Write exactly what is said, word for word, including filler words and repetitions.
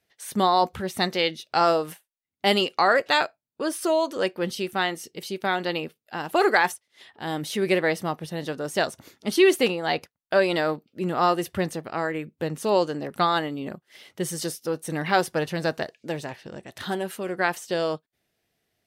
small percentage of any art that was sold. Like when she finds, if she found any uh, photographs, um, she would get a very small percentage of those sales. And she was thinking like, oh, you know, you know, all these prints have already been sold and they're gone. And, you know, this is just what's in her house. But it turns out that there's actually like a ton of photographs still.